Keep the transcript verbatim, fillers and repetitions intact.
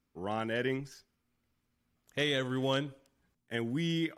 Ron Eddings. Hey, everyone. And we